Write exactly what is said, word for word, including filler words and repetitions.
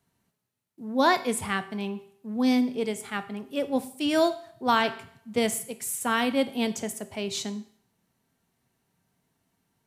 what is happening when it is happening. It will feel like this excited anticipation.